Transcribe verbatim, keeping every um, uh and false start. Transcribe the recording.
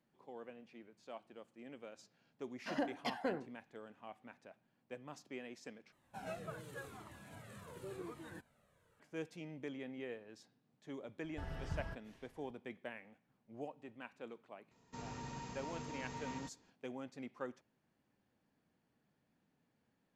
core of energy that started off the universe, that we shouldn't be half antimatter and half matter. There must be an asymmetry. thirteen billion years to a billionth of a second before the Big Bang, what did matter look like? There weren't any atoms, there weren't any protons.